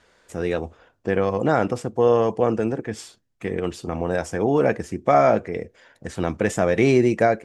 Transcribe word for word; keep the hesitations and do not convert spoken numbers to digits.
sea, digamos. Pero nada, entonces puedo, puedo entender que es, que es una moneda segura, que sí paga, que es una empresa verídica,